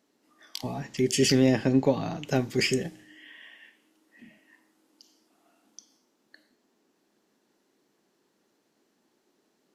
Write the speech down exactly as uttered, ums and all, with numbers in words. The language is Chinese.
哇，这个知识面很广啊，但不是。